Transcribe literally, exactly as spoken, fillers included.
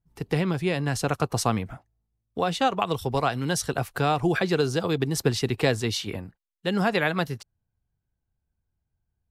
تتهمها فيها أنها سرقت تصاميمها. وأشار بعض الخبراء أنه نسخ الأفكار هو حجر الزاوية بالنسبة لشركات زي شي إن، لأنه هذه العلامات